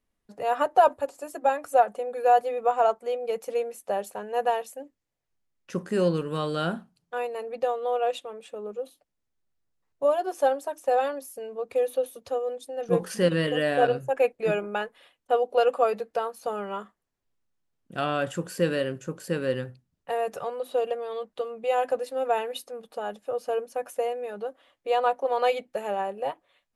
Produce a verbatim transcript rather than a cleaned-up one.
E, hatta patatesi ben kızartayım, güzelce bir baharatlayayım, getireyim istersen. Ne dersin? Çok iyi olur valla. Aynen, bir de onunla uğraşmamış oluruz. Bu arada sarımsak sever misin? Bu köri soslu tavuğun içinde böyle Çok küçük sos severim. sarımsak ekliyorum ben. Tavukları koyduktan sonra. Aa, çok severim, çok severim. Evet, onu da söylemeyi unuttum. Bir arkadaşıma vermiştim bu tarifi. O sarımsak sevmiyordu. Bir an aklım ona gitti herhalde.